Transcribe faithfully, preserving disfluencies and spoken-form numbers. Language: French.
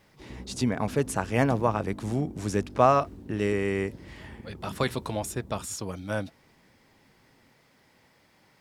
Je dis: «Mais en fait, ça a rien à voir avec vous, vous êtes pas les». Oui, parfois il faut commencer par soi-même.